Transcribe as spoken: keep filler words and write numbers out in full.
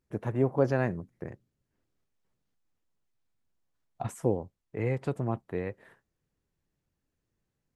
で、タピオカじゃないのって。あ、そう。えー、ちょっと待って。